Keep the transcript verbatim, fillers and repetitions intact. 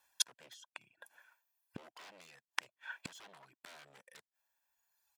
tiskiin, joka mietti ja sanoi päälle, että